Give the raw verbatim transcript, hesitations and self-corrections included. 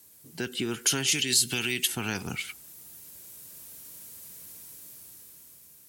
that your treasure is buried forever.